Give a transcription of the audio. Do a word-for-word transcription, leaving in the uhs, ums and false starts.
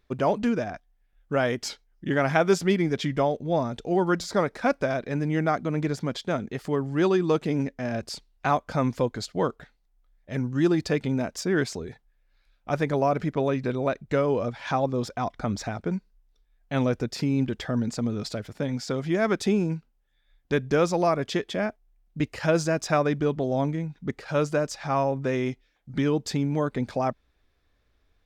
But don't do that, right? You're going to have this meeting that you don't want, or we're just going to cut that and then you're not going to get as much done. If we're really looking at outcome-focused work and really taking that seriously, I think a lot of people need to let go of how those outcomes happen and let the team determine some of those types of things. So if you have a team that does a lot of chit-chat, because that's how they build belonging, because that's how they build teamwork and collaboration,